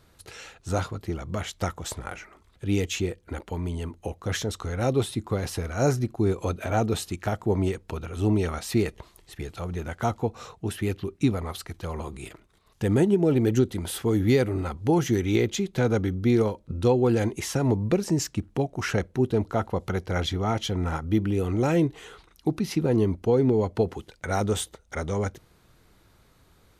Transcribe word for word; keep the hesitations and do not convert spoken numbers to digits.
zahvatila baš tako snažno. Riječ je, napominjem, o kršćanskoj radosti koja se razlikuje od radosti kakvom je podrazumijeva svijet. Svijet ovdje dakako u svjetlu Ivanovske teologije. Temeljimo li međutim svoju vjeru na Božjoj riječi, tada bi bio dovoljan i samo brzinski pokušaj putem kakva pretraživača na Bibliji online, upisivanjem pojmova poput radost, radovati,